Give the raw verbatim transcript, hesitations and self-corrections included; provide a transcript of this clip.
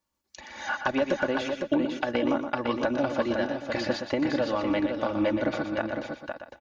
Aviat apareix un edema al voltant de la ferida que s'estén gradualment pel membre afectat.